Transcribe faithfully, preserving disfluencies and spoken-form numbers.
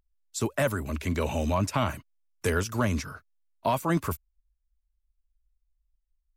so everyone can go home on time. There's Grainger, offering prof-